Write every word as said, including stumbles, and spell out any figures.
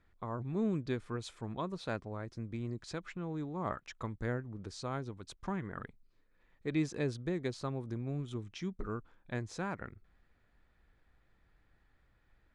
Our moon differs from other satellites in being exceptionally large compared with the size of its primary. It is as big as some of the moons of Jupiter and Saturn.